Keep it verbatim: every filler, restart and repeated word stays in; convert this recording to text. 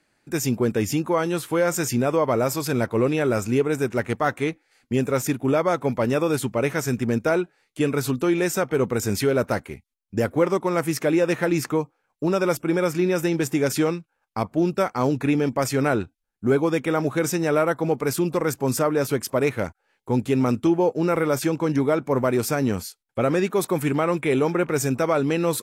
de cincuenta y cinco años fue asesinado a balazos en la colonia Las Liebres de Tlaquepaque, mientras circulaba acompañado de su pareja sentimental, quien resultó ilesa pero presenció el ataque. De acuerdo con la Fiscalía de Jalisco, una de las primeras líneas de investigación apunta a un crimen pasional, luego de que la mujer señalara como presunto responsable a su expareja, con quien mantuvo una relación conyugal por varios años. Paramédicos confirmaron que el hombre presentaba al menos